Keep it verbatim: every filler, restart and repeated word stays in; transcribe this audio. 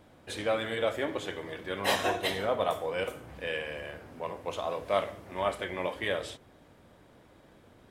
La necesidad de inmigración pues, se convirtió en una oportunidad para poder eh, bueno, pues, adoptar nuevas tecnologías.